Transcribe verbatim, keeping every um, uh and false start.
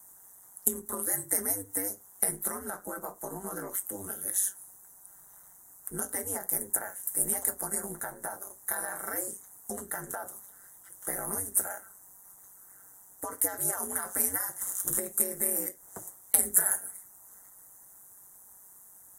imprudentemente entró en la cueva por uno de los túneles. No tenía que entrar, tenía que poner un candado. Cada rey un candado, pero no entrar. Porque había una pena de que de entrar.